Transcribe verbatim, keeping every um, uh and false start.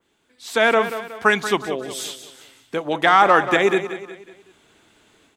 set of principles that will guide our day-to-day